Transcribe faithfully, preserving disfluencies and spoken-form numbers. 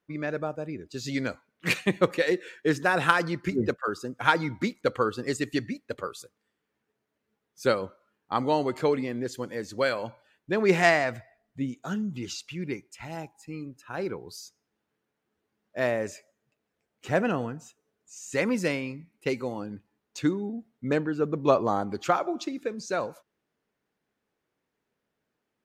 be mad about that either, just so you know. Okay? It's not how you beat the person. How you beat the person is if you beat the person. So I'm going with Cody in this one as well. Then we have the undisputed tag team titles as Kevin Owens, Sami Zayn take on two members of the Bloodline, the Tribal Chief himself,